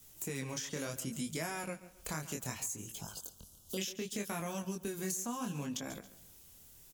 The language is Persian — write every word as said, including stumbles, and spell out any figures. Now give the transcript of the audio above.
طی مشکلاتی دیگر ترک تحصیل کرد. عشقی که قرار بود به وصال منجر